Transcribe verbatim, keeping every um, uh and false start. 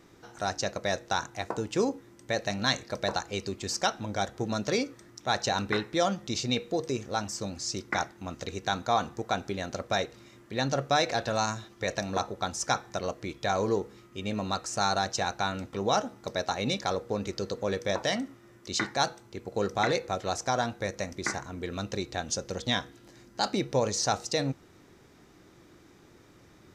Raja ke peta F tujuh, benteng naik ke peta E tujuh skat menggarpu menteri. Raja ambil pion, di sini putih langsung sikat menteri hitam kawan, bukan pilihan terbaik. Pilihan terbaik adalah benteng melakukan skat terlebih dahulu. Ini memaksa raja akan keluar ke peta ini, kalaupun ditutup oleh benteng, disikat, dipukul balik, barulah sekarang benteng bisa ambil menteri dan seterusnya. Tapi Boris Savchenko